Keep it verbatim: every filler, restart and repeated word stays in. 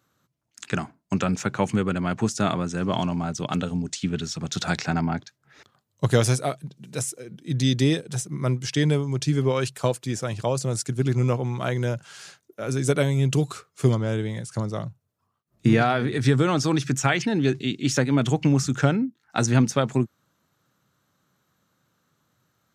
Genau. Und dann verkaufen wir bei der Maipusta aber selber auch nochmal so andere Motive. Das ist aber total kleiner Markt. Okay, was heißt, das, die Idee, dass man bestehende Motive bei euch kauft, die ist eigentlich raus, sondern es geht wirklich nur noch um eigene, also ihr seid eigentlich eine Druckfirma mehr oder weniger, jetzt kann man sagen. Ja, wir würden uns so nicht bezeichnen. Wir, ich sage immer, drucken musst du können. Also wir haben zwei Produkte.